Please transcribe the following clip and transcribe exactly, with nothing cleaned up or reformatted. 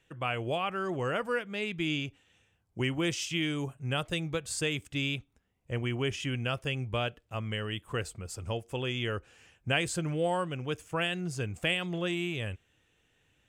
by water, wherever it may be, we wish you nothing but safety, and we wish you nothing but a Merry Christmas. And hopefully you're nice and warm and with friends and family and